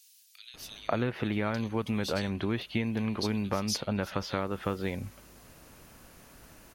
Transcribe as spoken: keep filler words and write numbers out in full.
Alle Filialen wurden mit einem durchgehenden grünen Band an der Fassade versehen.